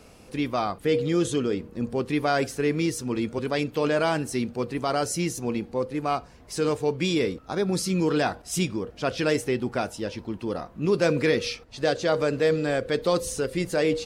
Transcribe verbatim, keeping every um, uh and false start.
împotriva fake news-ului, împotriva extremismului, împotriva intoleranței, împotriva rasismului, împotriva xenofobiei. Avem un singur leac, sigur, și acela este educația și cultura. Nu dăm greș și de aceea vă îndemn pe toți să fiți aici